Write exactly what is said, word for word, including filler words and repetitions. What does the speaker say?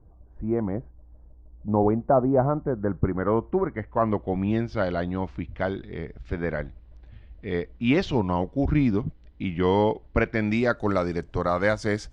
C M S noventa días antes del primero de octubre, que es cuando comienza el año fiscal eh, federal. Eh, y eso no ha ocurrido, y yo pretendía con la directora de A C E S